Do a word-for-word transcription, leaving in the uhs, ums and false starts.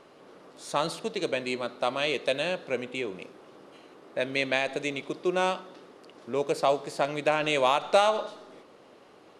සංස්කෘතික බැඳීමක් තමයි එතන ප්‍රමිතිය වුණේ. දැන් මේ මෑතදී නිකුත් වුණා ලෝක සෞඛ්‍ය සංවිධානයේ වාර්තාව